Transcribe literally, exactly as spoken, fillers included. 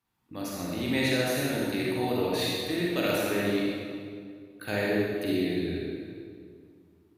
まあその E メジャーセブンっていうコードを知ってるからそれに変えるっていう